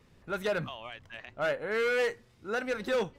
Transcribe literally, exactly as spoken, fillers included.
Let's get him. Oh, right there. All right, wait, wait, wait. Let him get the kill.